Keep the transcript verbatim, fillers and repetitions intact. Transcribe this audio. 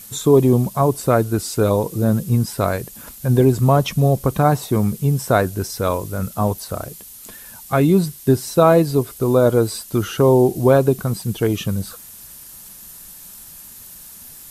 sodium outside the cell than inside, and there is much more potassium inside the cell than outside. I used the size of the letters to show where the concentration is